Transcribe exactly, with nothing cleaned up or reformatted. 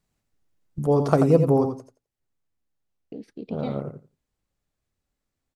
बहुत हाई है बहुत। उसकी, ठीक है।